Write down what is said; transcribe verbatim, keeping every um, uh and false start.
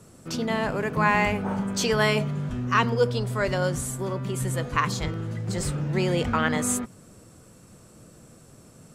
Argentina, Uruguay, Chile. I'm looking for those little pieces of passion, just really honest.